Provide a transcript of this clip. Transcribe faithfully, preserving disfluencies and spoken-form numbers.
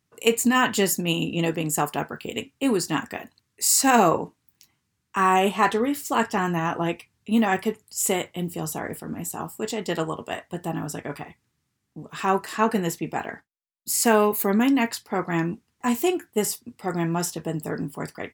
it's not just me, you know, being self-deprecating. It was not good. So I had to reflect on that. Like, you know, I could sit and feel sorry for myself, which I did a little bit. But then I was like, okay, how how can this be better? So for my next program, I think this program must have been third and fourth grade.